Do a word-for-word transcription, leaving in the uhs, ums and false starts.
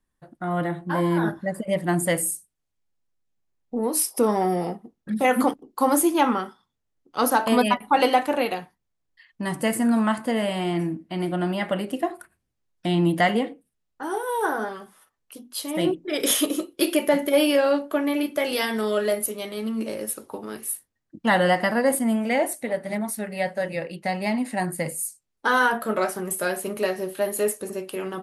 ahora de mis Ah, clases de francés. justo. Pero Ujú. ¿cómo, cómo se llama? O sea, ¿cómo es la- Eh, ¿cuál es la carrera? no, estoy haciendo un máster en, en economía política en Italia. Ah, qué chévere. Sí. ¿Y qué tal te ha ido con el italiano? ¿La enseñan en inglés o cómo es? Claro, la carrera es en inglés, pero tenemos obligatorio italiano y francés. Ah, con razón, estabas en clase de francés, pensé que era una